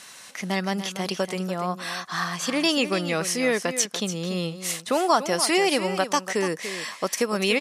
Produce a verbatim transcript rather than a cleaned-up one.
그날만 기다리거든요. 아, 힐링이군요. 수요일과 치킨이. 좋은 것 같아요. 수요일이 뭔가 딱 그, 어떻게 보면 일